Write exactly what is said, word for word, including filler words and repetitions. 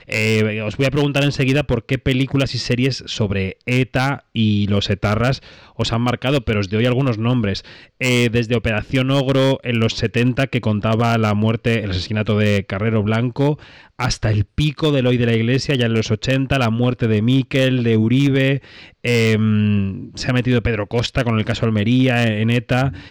Eh, os voy a preguntar enseguida por qué películas y series sobre ETA y los etarras os han marcado, pero os doy algunos nombres. Eh, desde Operación Ogro en los setenta, que contaba la muerte, el asesinato de Carrero Blanco, hasta El pico de Eloy de la Iglesia, ya en los ochenta, la muerte de Miquel, de Uribe, eh, se ha metido Pedro Costa con el caso Almería en ETA,